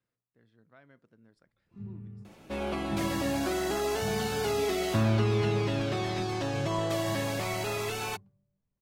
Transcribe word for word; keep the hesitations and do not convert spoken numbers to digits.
there's your environment, but then there's like movies.